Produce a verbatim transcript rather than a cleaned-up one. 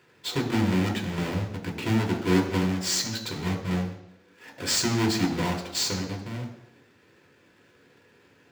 Simply made to know that the king of the Birdlands ceased to love me as soon as he lost sight of me?